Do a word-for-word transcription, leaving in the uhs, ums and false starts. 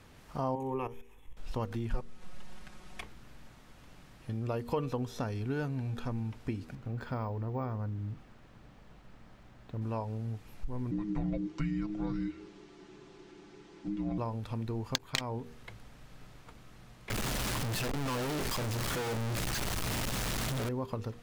เอาล่ะสวัสดีครับเห็นหลายคนสงสัยเรื่องทำปีกข้างคาวนะว่ามันจำลองว่ามันมันต้องลงปีอย่างไรลองทำดูคร่าวๆใช้น้อยคอนเซนเทรตเรียกว่าคอนเซน